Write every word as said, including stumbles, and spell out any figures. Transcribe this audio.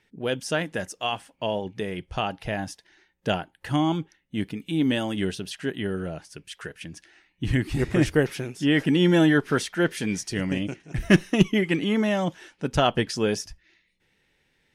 website. That's off all day podcast dot com. You can email your subscri- your uh, subscriptions. You can, your prescriptions. You can email your prescriptions to me. You can email the topics list